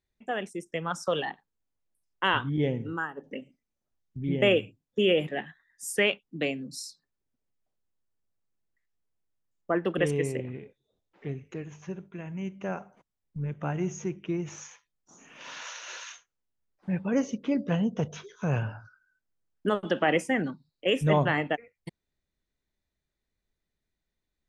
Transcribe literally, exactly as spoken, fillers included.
del sistema solar? A, Bien. Marte. Bien. B, Tierra. C, Venus. ¿Cuál tú crees eh, que sea? El tercer planeta me parece que es... Me parece que es el planeta Tierra. ¿No te parece? No. Es no. el planeta.